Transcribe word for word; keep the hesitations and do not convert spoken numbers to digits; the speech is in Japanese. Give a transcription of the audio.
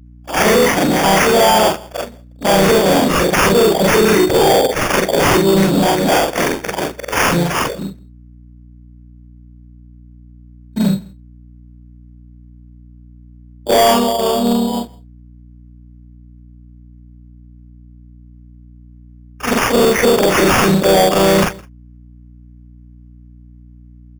あれですかね、味が大丈夫なんですけど、すごい濃すぎると結構自分なんだったりとかってしますよね。うん。で、あのー、私、京都出身で、